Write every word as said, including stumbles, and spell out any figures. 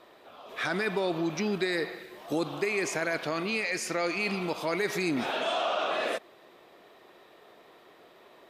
همه با وجود غده سرطانی اسرائیل مخالفیم.